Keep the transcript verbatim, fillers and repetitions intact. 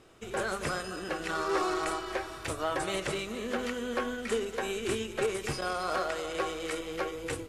तमन्ना गम जिंदगी के साए